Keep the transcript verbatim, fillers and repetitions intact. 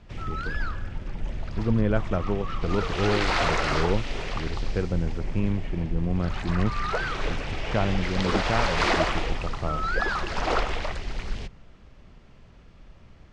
הוא גם נאלץ לעבור השתלות עור בגלו כדי לטפל בנזקים שנגרמו מהשימוש בגישה לניגון בגיטרה, אבל זה כל כך חר.